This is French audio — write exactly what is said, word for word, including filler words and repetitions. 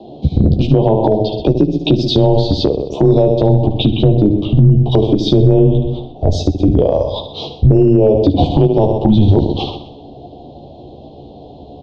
Je me rends compte. Petite question, c'est ça. Faudrait attendre pour quelqu'un de plus professionnel à cet égard. Mais euh, tu pourrais t'en poser une autre.